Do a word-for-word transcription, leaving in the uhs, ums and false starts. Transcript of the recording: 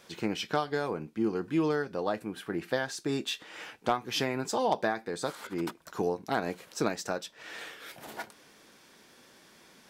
The King of Chicago and Bueller Bueller, the Life Moves Pretty Fast speech, Dankeschön, it's all back there, so that's pretty cool, I think. It's a nice touch.